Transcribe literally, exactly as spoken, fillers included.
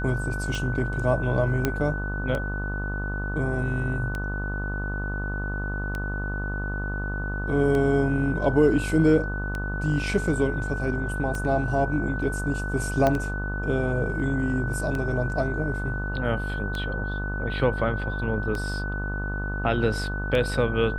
Und jetzt nicht zwischen den Piraten und Amerika. Ne. Ähm, ähm, aber ich finde, die Schiffe sollten Verteidigungsmaßnahmen haben und jetzt nicht das Land, äh, irgendwie das andere Land angreifen. Ja, finde ich auch. Ich hoffe einfach nur, dass alles besser wird